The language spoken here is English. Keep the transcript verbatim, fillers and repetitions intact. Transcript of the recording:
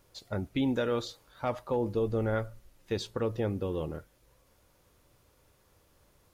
and Pindaros have called Dodona Thesprotian Dodona.